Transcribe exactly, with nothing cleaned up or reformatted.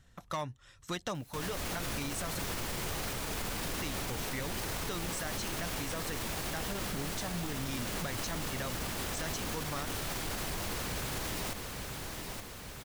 com với tổng khối lượng đăng ký giao dịch tỷ cổ phiếu, tương giá trị đăng ký giao dịch đạt hơn bốn trăm mười nghìn bảy trăm tỷ đồng, giá trị vốn hóa